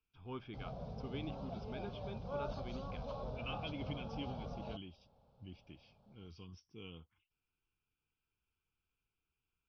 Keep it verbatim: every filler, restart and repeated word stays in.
häufiger? Zu wenig gutes Management oder zu wenig Geld? Eine nachhaltige Finanzierung ist sicherlich wichtig. Äh, sonst äh,